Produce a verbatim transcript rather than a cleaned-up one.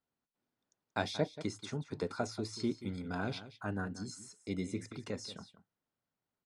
À chaque question peut être associée une image, un indice et des explications.